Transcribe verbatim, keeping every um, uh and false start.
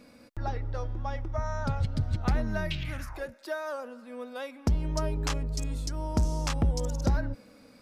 Light up my path. I like your Skechers, you like me, my Gucci shoes.